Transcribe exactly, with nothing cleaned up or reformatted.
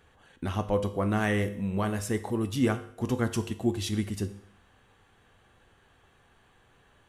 Na hapa utakuwa naye mwana saikolojia kutoka chuo kikuu kishiriki cha